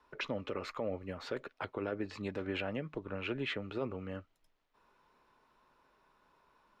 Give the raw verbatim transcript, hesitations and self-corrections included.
Grzeczną troską o wniosek, a kulawiec z niedowierzaniem pogrążyli się w zadumie.